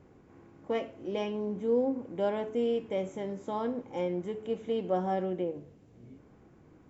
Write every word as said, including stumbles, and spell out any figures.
Kwek Leng Joo Dorothy Tessensohn and Zulkifli Baharudin